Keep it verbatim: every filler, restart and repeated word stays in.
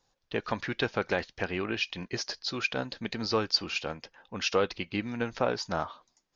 Der Computer vergleicht periodisch den Ist-Zustand mit dem Soll-Zustand und steuert gegebenenfalls nach.